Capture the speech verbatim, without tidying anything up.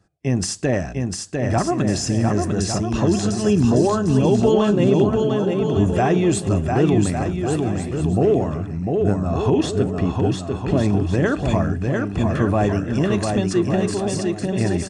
Instead, instead, government is seen as the supposedly more noble and able, who values the middleman more than the host of people playing their part in providing inexpensive medicine in a